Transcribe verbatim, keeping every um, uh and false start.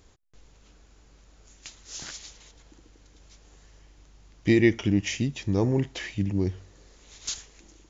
переключить на мультфильмы